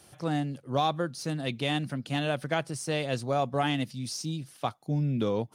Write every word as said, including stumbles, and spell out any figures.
Robertson again from Canada. I forgot to say as well, Brian, if you see Facundo